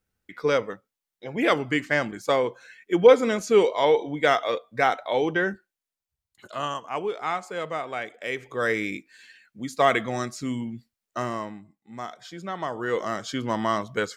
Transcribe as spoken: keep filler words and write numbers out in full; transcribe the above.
clever. And we have a big family. So it wasn't until oh, we got uh, got older. Um, I would I'll say about like eighth grade, we started going to um my she's not my real aunt, she was my mom's best